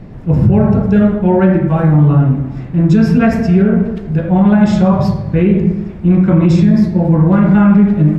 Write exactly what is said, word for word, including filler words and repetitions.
A fourth of them already buy online, and just last year, the online shops paid in commissions over one hundred